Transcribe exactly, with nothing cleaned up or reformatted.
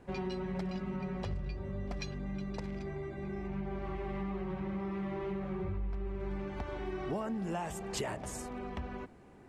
One last chance.